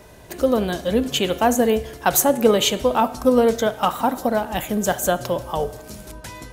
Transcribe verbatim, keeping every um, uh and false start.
Дкыланы рымчи ирҟазареи ҳаԥсадгьыл ашьапы ақәгылараҿы ахархәара ахьынӡаҳзаҭо ауп.